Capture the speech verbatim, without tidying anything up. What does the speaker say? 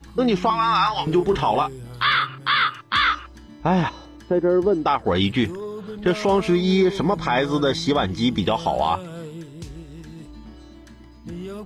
等你刷完碗，我们就不吵了。哎呀，在这儿问大伙儿一句，这双十一什么牌子的洗碗机比较好啊？